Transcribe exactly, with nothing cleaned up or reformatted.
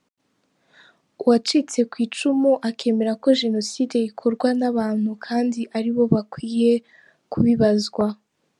Uwacitse ku icumu akemera ko Jenoside ikorwa n'abantu kandi aribo bakwiye kubibazwa.